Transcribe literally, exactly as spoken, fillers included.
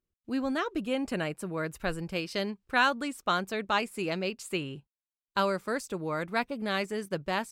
We will now begin tonight's awards presentation, proudly sponsored by C M H C. Our first award recognizes the best